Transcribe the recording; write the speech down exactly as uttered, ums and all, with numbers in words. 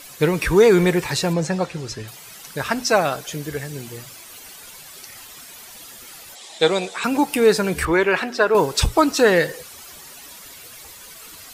여러분, 교회의 의미를 다시 한번 생각해 보세요. 한자 준비를 했는데요. 여러분, 한국교회에서는 교회를 한자로 첫 번째